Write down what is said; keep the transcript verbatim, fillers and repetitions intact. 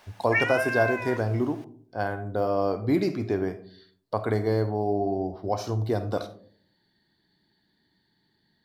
कोलकाता से जा रहे थे बेंगलुरु एंड बीड़ी पीते हुए पकड़े गए वो वॉशरूम के अंदर।